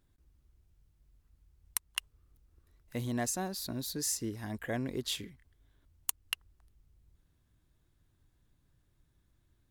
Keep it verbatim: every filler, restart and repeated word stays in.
Ahinasanson nso si hankra no ekyir.